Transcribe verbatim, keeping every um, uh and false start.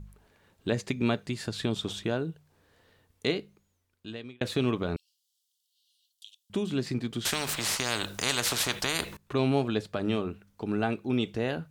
la estigmatización social et l'immigration urbaine. Toutes les institutions officielles et la société promouvent l'espagnol comme langue unitaire